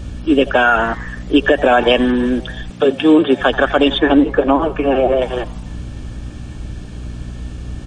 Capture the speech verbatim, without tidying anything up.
i de que, i que treballem tots junts, i faig referència una mica, no?, que